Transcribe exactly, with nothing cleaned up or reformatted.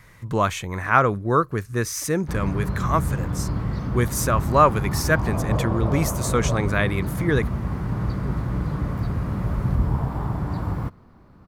blushing and how to work with this symptom with confidence, with self-love, with acceptance, and to release the social anxiety and fear that